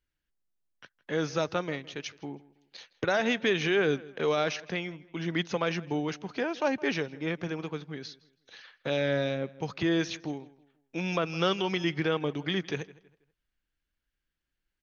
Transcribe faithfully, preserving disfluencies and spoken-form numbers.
Exatamente. É tipo, pra R P G, eu acho que tem. Os limites são mais de boas, porque é só R P G, ninguém vai perder muita coisa com isso. É, porque, tipo, uma nanomiligrama do glitter